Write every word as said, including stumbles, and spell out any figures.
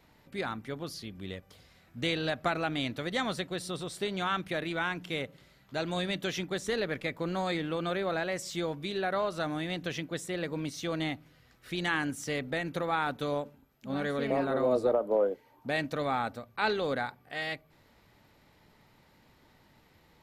più ampio possibile del Parlamento. Vediamo se questo sostegno ampio arriva anche dal Movimento cinque Stelle, perché è con noi l'onorevole Alessio Villarosa, Movimento cinque Stelle, Commissione Finanze. Ben trovato, onorevole sì, Villarosa. Buonasera a voi. Ben trovato. Allora, eh,